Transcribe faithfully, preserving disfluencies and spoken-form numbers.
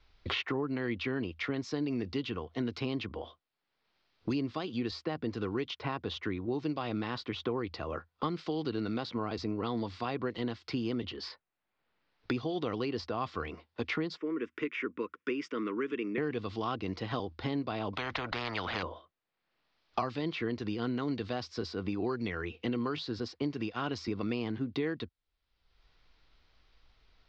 Extraordinary journey transcending the digital and the tangible. We invite you to step into the rich tapestry woven by a master storyteller, unfolded in the mesmerizing realm of vibrant N F T images. Behold our latest offering, a transformative picture book based on the riveting narrative of Login to Hell penned by Alberto Daniel Hill. Our venture into the unknown divests us of the ordinary and immerses us into the odyssey of a man who dared to